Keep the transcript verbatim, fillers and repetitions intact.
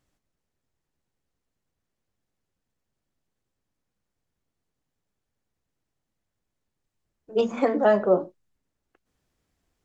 Viste en Cancún.